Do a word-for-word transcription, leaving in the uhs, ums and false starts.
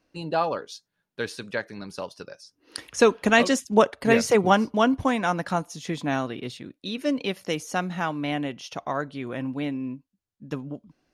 dollars they're subjecting themselves to this. So can I just what can yes, I just say please. one one point on the constitutionality issue? Even if they somehow manage to argue and win the